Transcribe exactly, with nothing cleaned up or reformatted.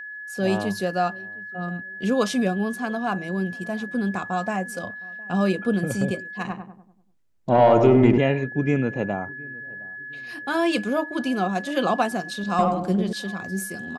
所以就啊，觉得，嗯，如果是员工餐的话没问题，但是不能打包带走，然后也不能自己点菜。哦，就是每天是固定的菜单儿。嗯，也不是说固定的话，就是老板想吃啥我们跟着吃啥就行了。